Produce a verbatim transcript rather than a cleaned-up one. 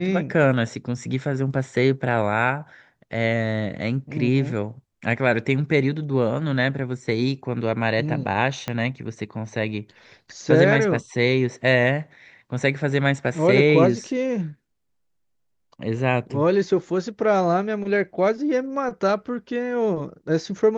bacana, se conseguir fazer um passeio pra lá, é, é Uhum, incrível. Ah, claro, tem um período do ano, né, pra você ir quando a maré tá hum. baixa, né, que você consegue fazer mais Sério? passeios. É, consegue fazer mais Olha, quase passeios. que. Exato. Olha, se eu fosse pra lá, minha mulher quase ia me matar porque eu... essa informação